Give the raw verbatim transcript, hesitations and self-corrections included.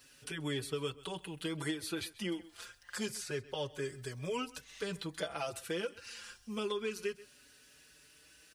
Trebuie să văd totul, trebuie să știu cât se poate de mult, pentru că altfel mă lovesc de